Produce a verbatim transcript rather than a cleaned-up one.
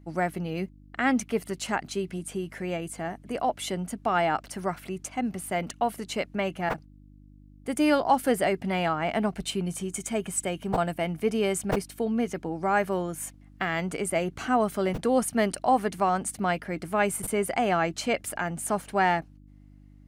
revenue and give the ChatGPT creator the option to buy up to roughly ten percent of the chip maker. The deal offers OpenAI an opportunity to take a stake in one of NVIDIA's most formidable rivals, and is a powerful endorsement of Advanced Micro Devices' A I chips and software.